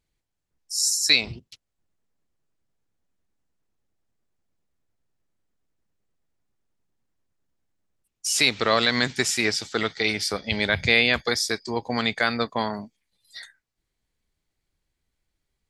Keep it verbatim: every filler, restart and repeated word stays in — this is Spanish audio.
Sí, sí, probablemente sí, eso fue lo que hizo. Y mira que ella pues se estuvo comunicando con,